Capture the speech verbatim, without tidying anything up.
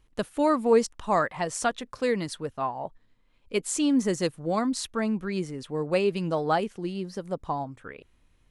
The four-voiced part has such a clearness withal. It seems as if warm spring breezes were waving the lithe leaves of the palm tree.